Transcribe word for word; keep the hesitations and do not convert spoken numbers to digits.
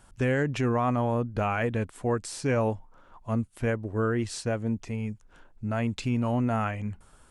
There, Geronimo died at Fort Sill on February seventeenth, nineteen oh nine.